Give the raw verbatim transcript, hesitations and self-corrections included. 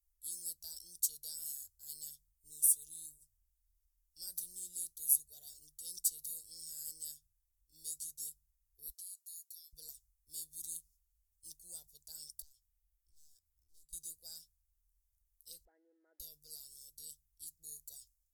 inweta nchedo aha anya n'usoro iwu. Mmadụ niile tozukwara nke nchedo nha anya mmegide ụdị ikpe ike ọbụla mebiri nkwuwapụta nke a ma megidekwa ịkpanye mmadụ ọbụla n'ụdị ikpe oke a.